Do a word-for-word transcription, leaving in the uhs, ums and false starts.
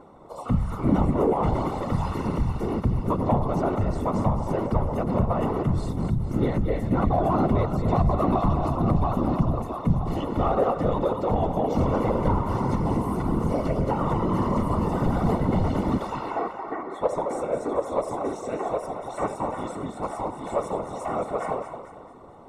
Number one. Pourtant soixante-dix, soixante-seize, quatre-vingts et plus. Bien, bien, number one. Et tu vas pas là-bas. Pas l'air de temps, bonjour le soixante-seize, soixante-dix-sept, soixante-dix, soixante-dix-huit, soixante-dix, soixante-dix-neuf, soixante.